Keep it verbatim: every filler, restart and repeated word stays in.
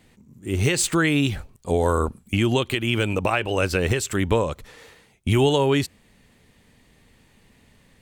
history, or you look at even the Bible as a history book, you will always